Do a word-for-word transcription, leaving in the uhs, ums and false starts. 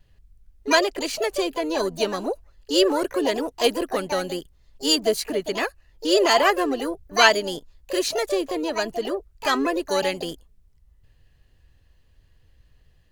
మన కృష్ణ చైతన్య ఉద్యమము ఈ మూర్ఖులను ఎదుర్కొంటోంది. ఈ దుష్కృతిన ఈ నరాధములు వారిని కృష్ణ చైతన్య వంతులు కమ్మని కోరండి.